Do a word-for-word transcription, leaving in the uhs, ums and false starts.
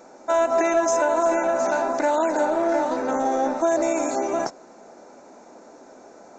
తెలుసా